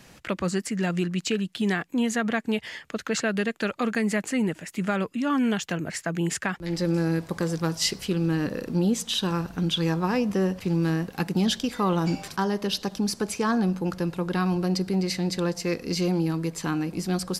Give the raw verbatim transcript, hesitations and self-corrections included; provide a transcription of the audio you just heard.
Propozycji dla wielbicieli kina nie zabraknie, podkreśla dyrektor organizacyjny festiwalu Joanna Sztelmer-Stabińska. Będziemy pokazywać filmy Mistrza, Andrzeja Wajdy, filmy Agnieszki Holland, ale też takim specjalnym punktem programu będzie pięćdziesięciolecie Ziemi Obiecanej. I w związku z